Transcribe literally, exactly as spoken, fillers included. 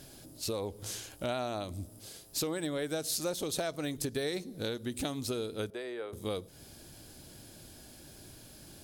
So, um, so anyway, that's that's what's happening today. Uh, it becomes a, a day of uh,